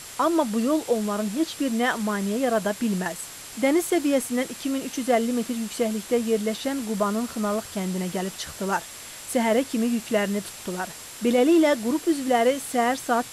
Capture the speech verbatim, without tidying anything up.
Amma bu yol onların heç birinə maneə yarada bilməz. Dəniz səviyyəsindən iki min üç yüz əlli metr yüksəklikdə yerləşən Qubanın Xınalıq kəndinə gəlib çıxdılar. Səhərə kimi yüklərini tutdular. Beləliklə, qrup üzvləri səhər saat